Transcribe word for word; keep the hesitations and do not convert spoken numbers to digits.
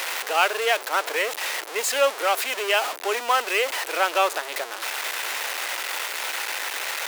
ᱜᱟᱲ ᱨᱮᱭᱟᱜ ᱠᱟᱸᱛ ᱨᱮ ᱱᱤᱥᱲᱟᱹᱣ ᱜᱨᱟᱯᱷᱤ ᱨᱮᱭᱟᱜ ᱯᱚᱨᱤᱢᱟᱱ ᱨᱮ ᱨᱟᱸᱜᱟᱣ ᱛᱟᱦᱮᱸ ᱠᱟᱱᱟ।